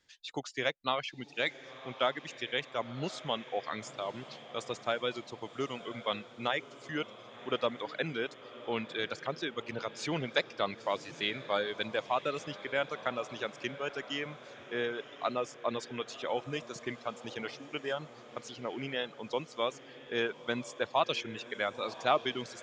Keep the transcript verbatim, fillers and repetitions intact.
Ich gucke es direkt nach, ich hole mir direkt und da gebe ich dir recht, da muss man auch Angst haben, dass das teilweise zur Verblödung irgendwann neigt, führt oder damit auch endet. Und, äh, das kannst du über Generationen hinweg dann quasi sehen, weil wenn der Vater das nicht gelernt hat, kann das nicht ans Kind weitergeben. Äh, anders andersrum natürlich auch nicht. Das Kind kann's nicht in der Schule lernen, kann's nicht in der Uni lernen und sonst was, äh, wenn's der Vater schon nicht gelernt hat. Also klar, Bildungssys